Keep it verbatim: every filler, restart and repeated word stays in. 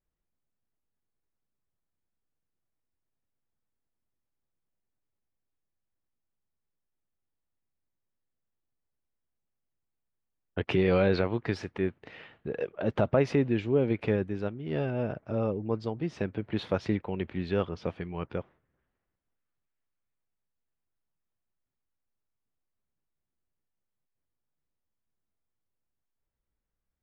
Ok, ouais, j'avoue que c'était. Euh, T'as pas essayé de jouer avec euh, des amis euh, euh, au mode zombie? C'est un peu plus facile quand on est plusieurs, ça fait moins peur.